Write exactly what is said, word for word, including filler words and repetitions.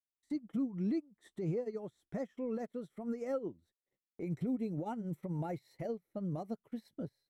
include links to hear your special letters from the elves, including one from myself and Mother Christmas.